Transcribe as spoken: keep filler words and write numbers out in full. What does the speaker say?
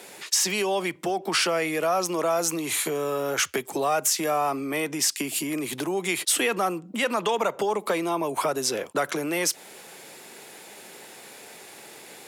svi ovi pokušaji razno raznih e, špekulacija, medijskih i inih drugih su jedna, jedna dobra poruka i nama u ha de zeu. Dakle, ne